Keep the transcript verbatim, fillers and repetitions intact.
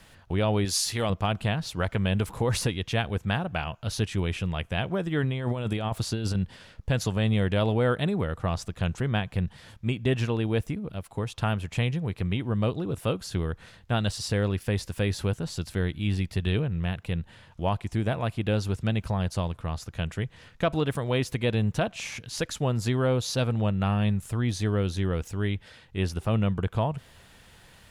We always, here on the podcast, recommend, of course, that you chat with Matt about a situation like that. Whether you're near one of the offices in Pennsylvania or Delaware or anywhere across the country, Matt can meet digitally with you. Of course, times are changing. We can meet remotely with folks who are not necessarily face-to-face with us. It's very easy to do, and Matt can walk you through that like he does with many clients all across the country. A couple of different ways to get in touch. six one zero, seven one nine, three zero zero three is the phone number to call.